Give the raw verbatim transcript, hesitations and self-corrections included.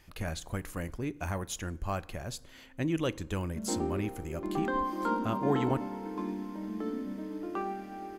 Cast, quite frankly, a Howard Stern podcast, and you'd like to donate some money for the upkeep, uh, or you want